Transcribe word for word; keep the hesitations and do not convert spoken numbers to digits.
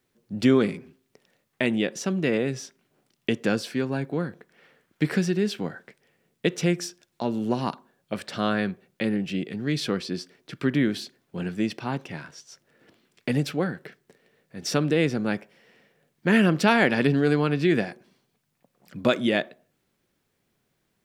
doing. And yet some days it does feel like work, because it is work. It takes a lot of time, energy, and resources to produce one of these podcasts. And it's work. And some days I'm like, man, I'm tired. I didn't really want to do that. But yet,